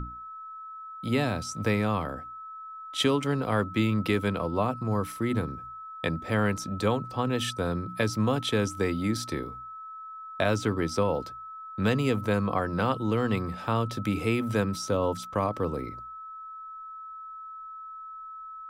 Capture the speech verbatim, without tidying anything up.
Yes, they are. Children are being given a lot more freedom, and parents don't punish them as much as they used to. As a result, many of them are not learning how to behave themselves properly.